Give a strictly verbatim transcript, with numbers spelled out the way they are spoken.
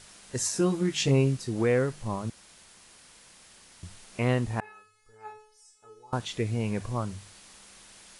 a silver chain to wear upon, and have perhaps a watch to hang upon it.